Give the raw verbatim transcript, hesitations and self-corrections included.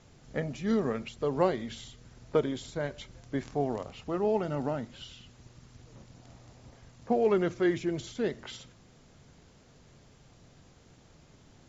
endurance, the race that is set before us. We're all in a race. Paul in Ephesians six